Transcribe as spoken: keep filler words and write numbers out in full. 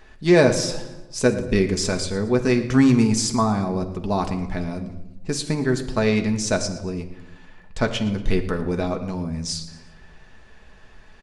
"Yes," said the big assessor, with a dreamy smile at the blotting pad. His fingers played incessantly, touching the paper without noise.